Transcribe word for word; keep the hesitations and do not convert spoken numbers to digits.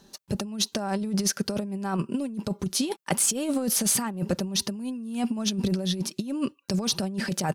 потому что люди, с которыми нам, ну, не по пути, отсеиваются сами, потому что мы не можем предложить им того, что они хотят.